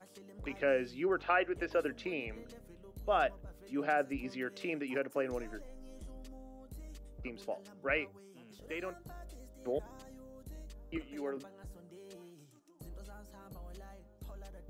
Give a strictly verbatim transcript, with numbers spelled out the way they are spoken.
because you were tied with this other team, but you had the easier team that you had to play in one of your team's fault, right? Mm. They don't. You, you are